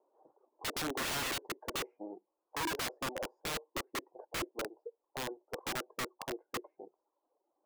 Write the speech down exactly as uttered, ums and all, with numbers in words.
In the analytic tradition, all are seen as self-refuting statements and performative contradictions.